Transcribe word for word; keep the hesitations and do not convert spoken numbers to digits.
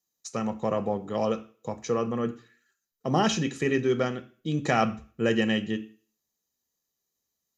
aztán a Karabaggal kapcsolatban, hogy a második félidőben inkább legyen egy